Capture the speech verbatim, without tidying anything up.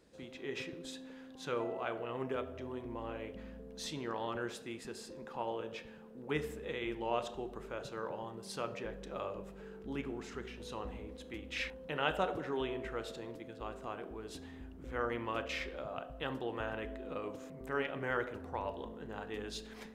speech issues. So I wound up doing my senior honors thesis in college with a law school professor on the subject of legal restrictions on hate speech. And I thought it was really interesting because I thought it was very much uh, emblematic of a very American problem, and that is